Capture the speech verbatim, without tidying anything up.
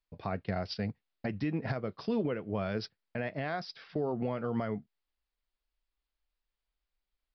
podcasting. I didn't have a clue what it was, and I asked for one, or my